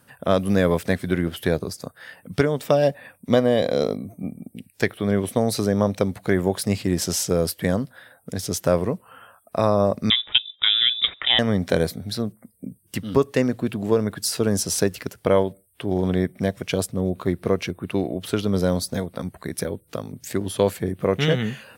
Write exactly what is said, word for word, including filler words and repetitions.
а, до нея в някакви други обстоятелства. Примерно това е, мене, тъй като нали, основно се занимавам там покрай Vox Nihil с а, Стоян, нали, с Ставро, а, много интересно. Мисля, типът mm. теми, които говорим, които са свързани с етиката, правото, нали, някаква част наука и прочее, които обсъждаме заедно с него там покрай цялото там философия и прочее, mm-hmm.